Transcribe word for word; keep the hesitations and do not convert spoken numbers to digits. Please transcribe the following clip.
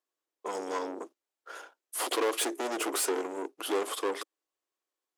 Allah Allah. Fotoğraf çekmeyi de çok severim. O güzel fotoğraflar